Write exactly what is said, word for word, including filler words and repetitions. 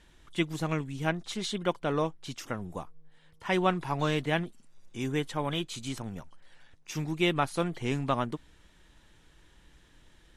국제 구상을 위한 칠십일억 달러 지출하는과 타이완 방어에 대한 의회 차원의 지지 성명, 중국에 맞선 대응 방안도